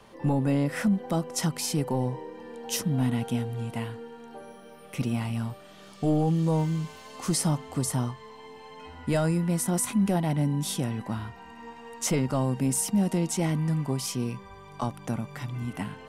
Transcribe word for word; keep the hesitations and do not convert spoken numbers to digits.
몸을 흠뻑 적시고 충만하게 합니다. 그리하여 온몸 구석구석 여임에서 생겨나는 희열과 즐거움이 스며들지 않는 곳이 없도록 합니다.